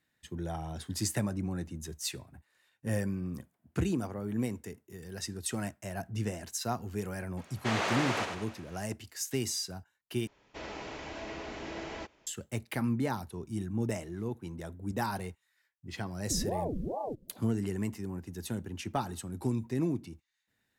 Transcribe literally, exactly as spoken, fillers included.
sulla, sul sistema di monetizzazione. Ehm, prima probabilmente eh, la situazione era diversa, ovvero erano i contenuti prodotti dalla Epic stessa che è cambiato il modello, quindi a guidare, diciamo, ad essere uno degli elementi di monetizzazione principali sono i contenuti